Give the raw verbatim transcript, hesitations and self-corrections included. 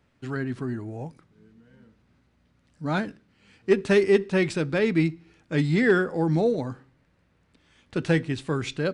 is ready for you to walk. Amen. Right? It, ta it takes a baby a year or more to take his first step.